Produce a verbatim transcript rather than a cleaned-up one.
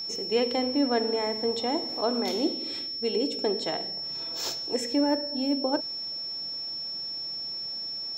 So there can be one न्याय पंचायत और many village panchayat. इसके बाद ये बहुत